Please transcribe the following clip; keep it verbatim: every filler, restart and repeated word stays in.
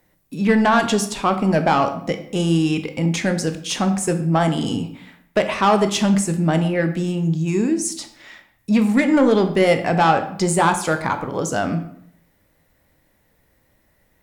you're not just talking about the aid in terms of chunks of money, but how the chunks of money are being used. You've written a little bit about disaster capitalism.